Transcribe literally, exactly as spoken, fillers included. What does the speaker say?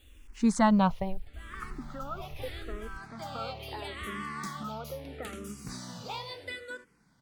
She said nothing. John describes a hot album, Modern Times.